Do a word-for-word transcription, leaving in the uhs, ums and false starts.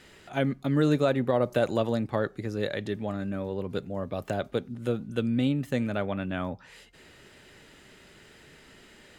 I'm I'm really glad you brought up that leveling part, because I, I did want to know a little bit more about that. But the the main thing that I want to know,